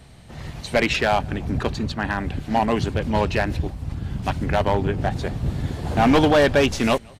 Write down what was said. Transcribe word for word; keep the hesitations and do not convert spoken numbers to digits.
It's very sharp and it can cut into my hand. Mono's a bit more gentle. I can grab hold of it better. Now another way of baiting up